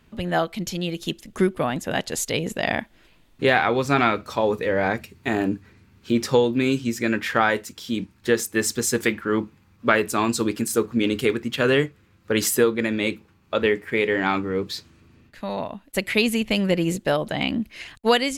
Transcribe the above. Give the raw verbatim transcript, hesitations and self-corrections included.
hoping they'll continue to keep the group going so that just stays there. Yeah, I was on a call with Eric, and he told me he's going to try to keep just this specific group by its own so we can still communicate with each other, but he's still going to make other Creator Now groups. Cool. It's a crazy thing that he's building. What is